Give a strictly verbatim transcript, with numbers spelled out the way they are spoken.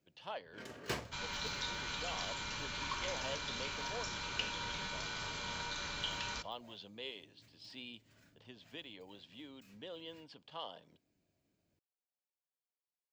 retired, but couldn't do the job because he still had to make a mortgage payment. Vaughn was amazed to see that his video was viewed millions of times.